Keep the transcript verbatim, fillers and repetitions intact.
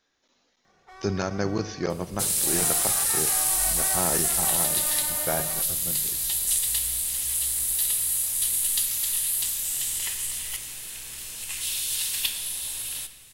Dyna newyddion ofnadwy yn y papur yn ae a ae i ben y mynydd.